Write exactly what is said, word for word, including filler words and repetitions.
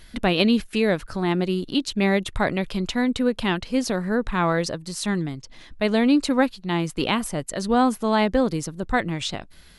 by any fear of calamity, each marriage partner can turn to account his or her powers of discernment by learning to recognize the assets as well as the liabilities of the partnership.